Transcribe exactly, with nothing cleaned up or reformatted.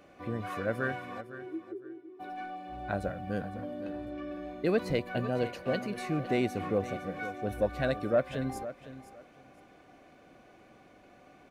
appearing forever, forever, forever as our moon. As our moon. It would take another twenty-two days of growth of Earth, with volcanic eruptions